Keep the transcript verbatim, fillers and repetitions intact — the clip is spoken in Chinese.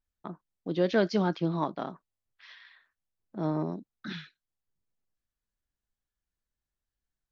啊，我觉得这个计划挺好的。嗯